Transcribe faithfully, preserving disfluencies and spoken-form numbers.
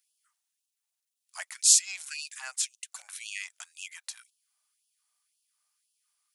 I conceive the answer to convey a negative.